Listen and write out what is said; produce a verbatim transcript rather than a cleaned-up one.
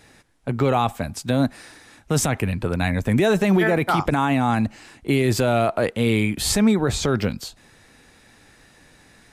a good offense. Don't, let's not get into the Niner thing. The other thing we got to keep an eye on is uh, a, a semi-resurgence